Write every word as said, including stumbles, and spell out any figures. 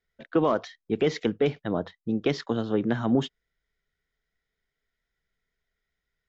kõvad ja keskelt pehmemad ning keskosas võib näha must